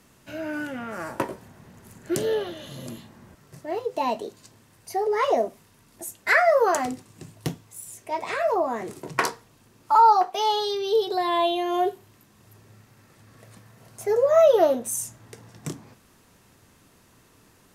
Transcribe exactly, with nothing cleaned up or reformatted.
My daddy. So loud. It's other one. It's got other one. Oh, baby lion. Two lions.